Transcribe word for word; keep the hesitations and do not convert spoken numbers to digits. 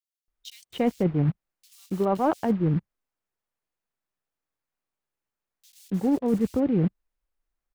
Часть один. Глава один. Гул аудитории